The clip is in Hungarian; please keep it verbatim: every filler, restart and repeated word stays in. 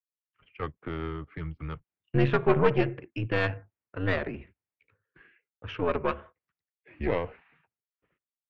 Csak uh, filmzene. Na és akkor hogy jött ide a Larry a sorba? Ja,